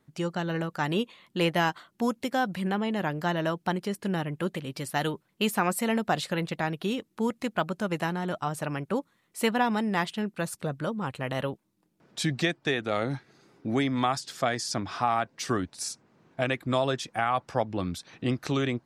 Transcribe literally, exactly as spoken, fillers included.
ఉద్యోగాలలో కానీ లేదా పూర్తిగా భిన్నమైన రంగాలలో పనిచేస్తున్నారంటూ తెలియజేశారు. ఈ సమస్యలను పరిష్కరించడానికి పూర్తి ప్రభుత్వ విధానాలు అవసరమంటూ శివరామన్ నేషనల్ ప్రెస్ క్లబ్లో మాట్లాడారు. To get there though, we must face some hard truths and acknowledge our problems, including